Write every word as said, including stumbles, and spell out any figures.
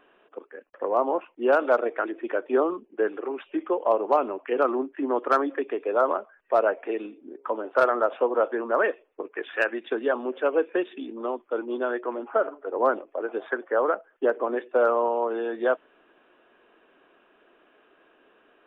porque probamos ya la recalificación del rústico a urbano, que era el último trámite que quedaba para que el, comenzaran las obras de una vez, porque se ha dicho ya muchas veces y no termina de comenzar, pero bueno, parece ser que ahora ya con esto eh, ya